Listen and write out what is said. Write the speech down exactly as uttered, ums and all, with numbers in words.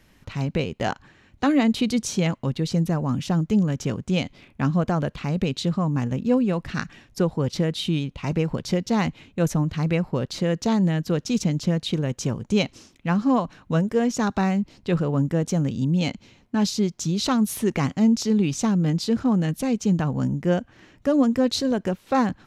台北的。当然去之前我就先在网上订了酒店，然后到了台北之后买了悠游卡，坐火车去台北火车站，又从台北火车站呢坐计程车去了酒店，然后文哥下班就和文哥见了一面，那是继上次感恩之旅厦门之后呢再见到文哥，跟文哥吃了个饭，